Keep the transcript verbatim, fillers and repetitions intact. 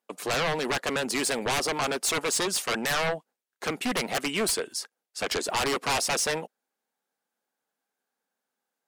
Cloudflare only recommends using Wasm on its services for narrow, computing-heavy uses, such as audio processing